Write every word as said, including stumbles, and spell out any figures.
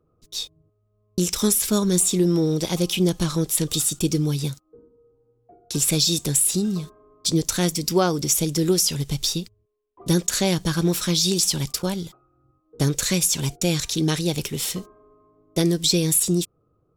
Il transforme ainsi le monde avec une apparente simplicité de moyens. Qu'il s'agisse d'un signe, d'une trace de doigt ou de celle de l'eau sur le papier, d'un trait apparemment fragile sur la toile, d'un trait sur la terre qu'il marie avec le feu, d'un objet insignifiant